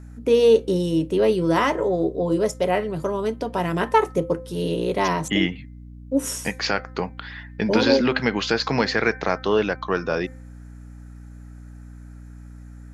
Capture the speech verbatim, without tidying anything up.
te, eh, te iba a ayudar o, o iba a esperar el mejor momento para matarte, porque era así. Y Uf, exacto. Entonces oh, lo que me gusta es como ese retrato de la crueldad